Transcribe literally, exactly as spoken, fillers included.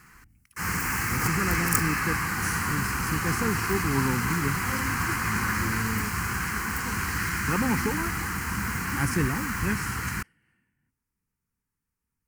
C'est ça la gang, c'était ça le show pour aujourd'hui. Là. Très bon show, hein? Assez long, presque.